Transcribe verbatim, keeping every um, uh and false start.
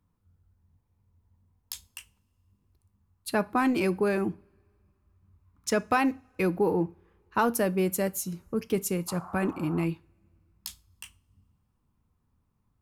Cappan e go'o, cappan e go'o hauta be tati hokkete cappan e nai.